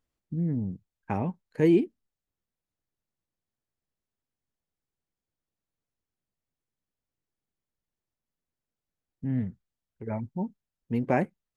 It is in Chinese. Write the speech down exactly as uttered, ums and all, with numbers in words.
嗯，好，可以。嗯，然后明白。